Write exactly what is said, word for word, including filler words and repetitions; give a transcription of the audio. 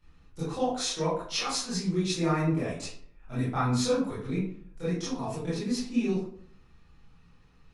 The clock struck just as he reached the iron gate, and it banged so quickly that it took off a bit of his heel.